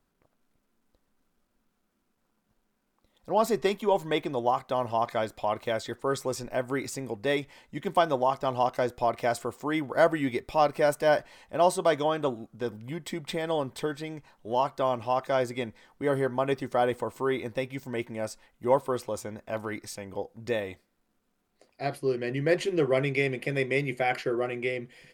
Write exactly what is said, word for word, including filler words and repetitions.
I want to say thank you all for making the Locked On Hawkeyes podcast your first listen every single day. You can find the Locked On Hawkeyes podcast for free wherever you get podcast at, and also by going to the YouTube channel and searching Locked On Hawkeyes. Again, we are here Monday through Friday for free, and thank you for making us your first listen every single day. Absolutely, man. You mentioned the running game, and can they manufacture a running game?